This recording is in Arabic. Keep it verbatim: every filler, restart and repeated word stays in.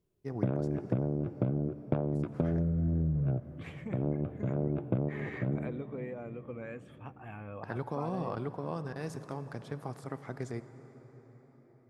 è muy importante. قال لكم ايه؟ قال لكم انا اسف، حق- قال لكم حقكم اه عليا. قال لكم اه انا اسف طبعا، ما كانش ينفع اتصرف حاجه زي